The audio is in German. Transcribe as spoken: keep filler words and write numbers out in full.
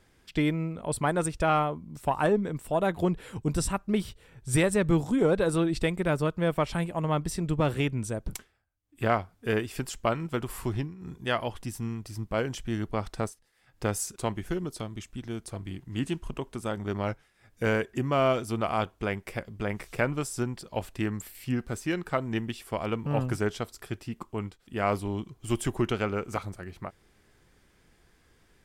stehen aus meiner Sicht da vor allem im Vordergrund und das hat mich sehr, sehr berührt. Also ich denke, da sollten wir wahrscheinlich auch noch mal ein bisschen drüber reden, Sepp. Ja, äh, ich finde es spannend, weil du vorhin ja auch diesen, diesen Ball ins Spiel gebracht hast, dass Zombie-Filme, Zombie-Spiele, Zombie-Medienprodukte, sagen wir mal, äh, immer so eine Art Blank, Blank Canvas sind, auf dem viel passieren kann, nämlich vor allem mhm. auch Gesellschaftskritik und ja, so soziokulturelle Sachen, sage ich mal.